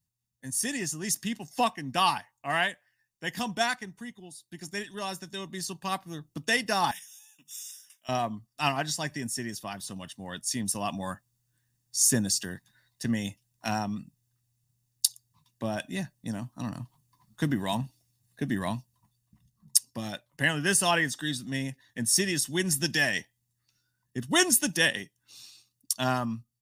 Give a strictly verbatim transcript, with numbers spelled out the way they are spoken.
Insidious, at least people fucking die, all right? They come back in prequels because they didn't realize that they would be so popular, but they die. um, I don't know. I just like the Insidious vibe so much more. It seems a lot more sinister to me. Um, but yeah, you know, I don't know. Could be wrong. Could be wrong. But apparently this audience agrees with me. Insidious wins the day. It wins the day. Um,